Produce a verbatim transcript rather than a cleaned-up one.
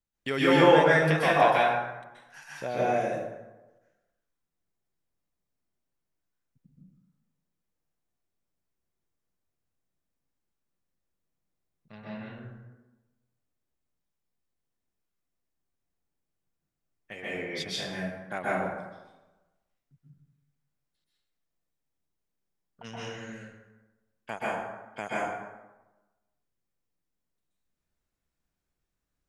โยโย่โยโย่แม่งแม่งแค่แค่ต่อกันต่อกันใช่ใช่อือืมมเออเออใช่ไหมใช่ไหมครับครับผมอือืมมครับครับครับครับ